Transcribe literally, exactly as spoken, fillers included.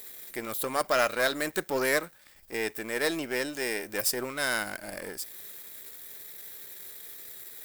que nos toma para realmente poder eh, tener el nivel de, de hacer una... Eh,